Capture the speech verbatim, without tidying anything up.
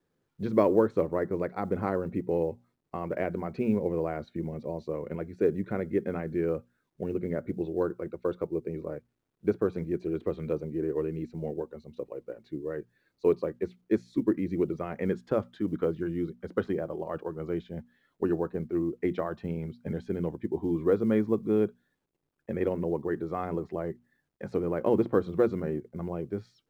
just about work stuff, right? Because like I've been hiring people um, to add to my team over the last few months also. And like you said, you kind of get an idea when you're looking at people's work, like the first couple of things, like this person gets it, this person doesn't get it, or they need some more work and some stuff like that too, right? So it's like it's it's super easy with design, and it's tough too because you're using, especially at a large organization where you're working through H R teams and they're sending over people whose resumes look good and they don't know what great design looks like. And so they're like, "Oh, this person's resume," and I'm like, "This